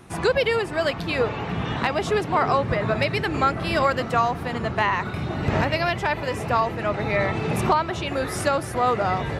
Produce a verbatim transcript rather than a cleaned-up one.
Scooby-Doo is really cute. I wish it was more open, but maybe the monkey or the dolphin in the back. I think I'm gonna try for this dolphin over here. This claw machine moves so slow though.